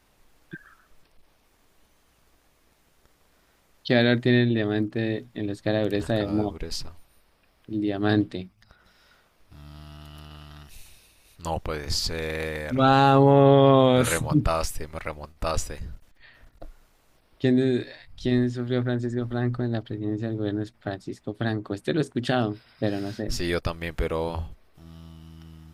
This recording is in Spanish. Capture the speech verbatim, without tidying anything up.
¿Qué valor tiene el diamante en la escala de En la dureza de escala de Mohs? dureza. El diamante. Mm, no puede ser. Me ¡Vamos! remontaste, me remontaste. ¿Quién, de- quién sufrió Francisco Franco en la presidencia del gobierno de Francisco Franco? Este lo he escuchado, pero no sé. Sí, yo también, pero... mm,